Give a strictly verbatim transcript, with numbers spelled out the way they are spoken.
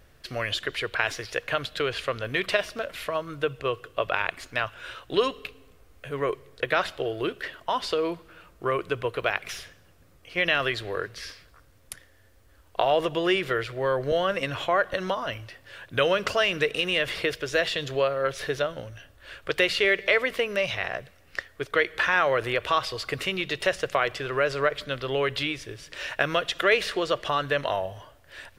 This morning's scripture passage that comes to us from the New Testament, from the book of Acts. Now, Luke, who wrote the Gospel of Luke, also wrote the book of Acts. Hear now these words. All the believers were one in heart and mind. No one claimed that any of his possessions was his own, but they shared everything they had. With great power, the apostles continued to testify to the resurrection of the Lord Jesus, and much grace was upon them all.